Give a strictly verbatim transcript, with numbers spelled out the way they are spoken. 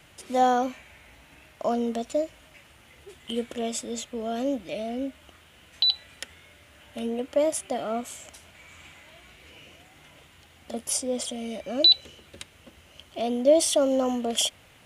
the on button. You press this one, and and you press the off. Let's just turn it on. And there's some numbers